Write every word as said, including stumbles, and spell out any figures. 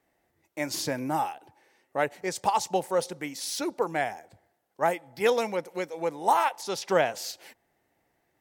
and sin not, right? It's possible for us to be super mad, right? Dealing with, with, with lots of stress.